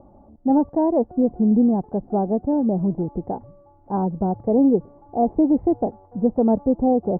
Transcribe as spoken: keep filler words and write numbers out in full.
नमस्कार, एसपीएस हिंदी में आपका स्वागत है और मैं हूं ज्योतिका। आज बात करेंगे ऐसे विषय पर जो समर्पित है एक